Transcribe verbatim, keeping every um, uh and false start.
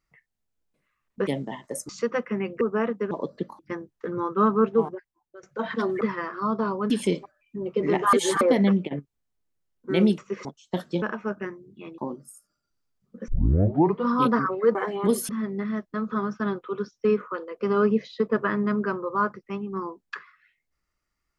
بس جنبها تسمع الشتا كان الجو برد، اوضتك. كان الموضوع برضو اه بستحرم منها، هقعد اعودها في ان كده لا في بعد الشتاء نامي جنبي، مم. نامي بس في مش تاخديها بقى فكان يعني خالص. بس برضه هقعد يعني اعودها يعني بصي منها انها تنام مثلا طول الصيف ولا كده، واجي في الشتا بقى ننام جنب بعض تاني، ما هو